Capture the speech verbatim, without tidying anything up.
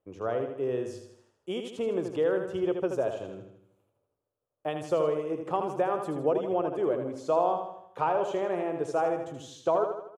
right, is each team is guaranteed a possession, and so it comes down to what do you want to do? And we saw Kyle Shanahan decided to start